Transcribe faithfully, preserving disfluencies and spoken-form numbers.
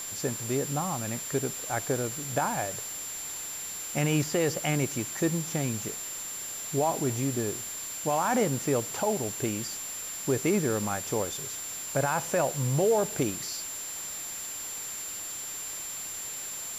sent to Vietnam, and it could have, I could have died. And he says, and if you couldn't change it, what would you do? Well, I didn't feel total peace with either of my choices, but I felt more peace